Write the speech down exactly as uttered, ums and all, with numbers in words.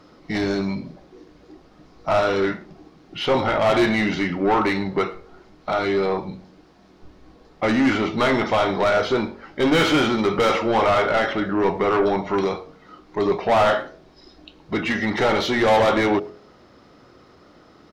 and I somehow, I didn't use these wording, but I um, I use this magnifying glass, and and this isn't the best one. I actually drew a better one for the for the plaque, but you can kind of see all I did with